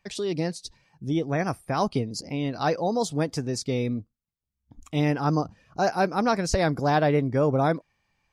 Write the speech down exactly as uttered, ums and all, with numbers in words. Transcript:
actually against the Atlanta Falcons. And I almost went to this game, and I'm a, I, I'm not going to say I'm glad I didn't go, but I'm